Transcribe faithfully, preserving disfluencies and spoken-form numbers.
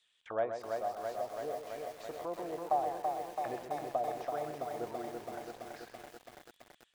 Therese superbly attired and attended by a train of livery masters.